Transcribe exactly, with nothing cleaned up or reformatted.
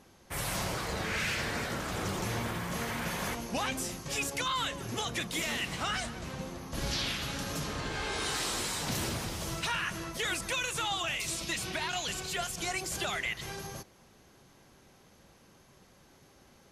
What? He's gone! Look again, huh? Ha! You're as good as always! This battle is just getting started!